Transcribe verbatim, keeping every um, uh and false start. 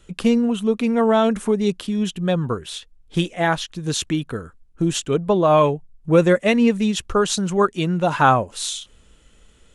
The king was looking around for the accused members. He asked the speaker, who stood below, whether any of these persons were in the house.